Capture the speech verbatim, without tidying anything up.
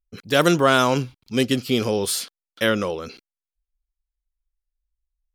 Devin Brown, Lincoln Kienholz, Aaron Nolan.